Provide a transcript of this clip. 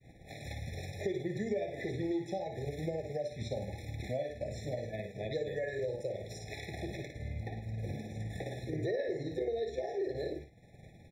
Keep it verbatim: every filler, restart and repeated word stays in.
Because we do that because we need time, because we might have to rescue someone. Right? That's right. Right. That's get ready at all times. Yeah, you're doing a nice job here, man.